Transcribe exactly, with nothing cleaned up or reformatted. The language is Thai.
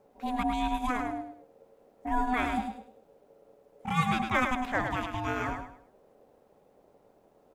พิมพ์มาแล้วรู้ไหมเรื่องนั้นกลายเป็นข่าวใหญ่ไปแล้ว